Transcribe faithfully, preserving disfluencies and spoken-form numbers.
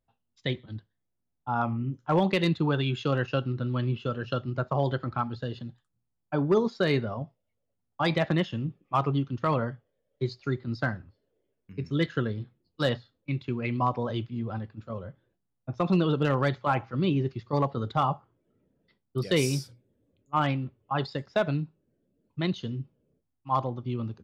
statement. Um, I won't get into whether you should or shouldn't and when you should or shouldn't. That's a whole different conversation. I will say, though, by definition, Model U controller is three concerns. Mm-hmm. It's literally split into a model, a view, and a controller. And something that was a bit of a red flag for me is if you scroll up to the top, you'll yes. see line five six seven mention model, the view, and the